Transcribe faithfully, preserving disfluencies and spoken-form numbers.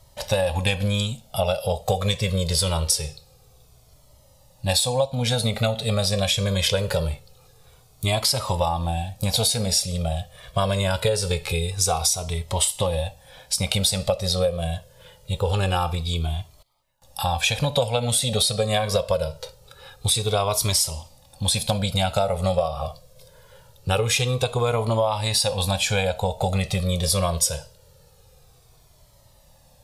k té hudební, ale o kognitivní disonanci. Nesoulad může vzniknout i mezi našimi myšlenkami. Nějak se chováme, něco si myslíme, máme nějaké zvyky, zásady, postoje, s někým sympatizujeme, někoho nenávidíme. A všechno tohle musí do sebe nějak zapadat. Musí to dávat smysl. Musí v tom být nějaká rovnováha. Narušení takové rovnováhy se označuje jako kognitivní disonance.